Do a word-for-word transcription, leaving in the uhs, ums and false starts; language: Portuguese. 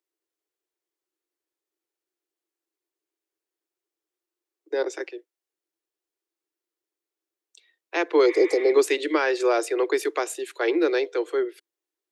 Não, saquei. É, pô, eu eu também gostei demais de lá, assim, eu não conheci o Pacífico ainda, né, então foi